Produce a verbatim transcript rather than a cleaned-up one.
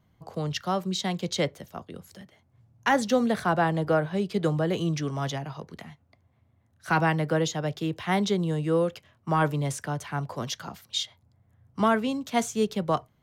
کنجکاو میشن که چه اتفاقی افتاده. از جمله خبرنگارهایی که دنبال این جور ماجراها بودن. خبرنگار شبکه پنج نیویورک ماروین اسکات هم کنجکاو میشه. ماروین کسیه که با